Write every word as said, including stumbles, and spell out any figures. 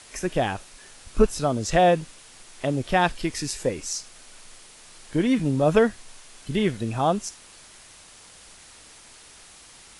takes the calf, puts it on his head, and the calf kicks his face. "Good evening, Mother." "Good evening, Hans."